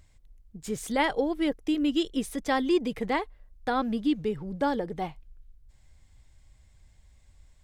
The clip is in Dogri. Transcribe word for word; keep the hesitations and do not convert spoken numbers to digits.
जिसलै ओह् व्यक्ति मिगी इस चाल्ली दिखदा ऐ तां मिगी बेहूदा लगदा ऐ।